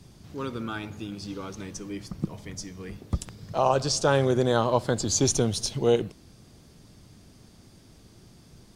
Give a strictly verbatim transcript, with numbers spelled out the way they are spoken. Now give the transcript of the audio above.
What are the main things you guys need to lift offensively? Oh, just staying within our offensive systems. We're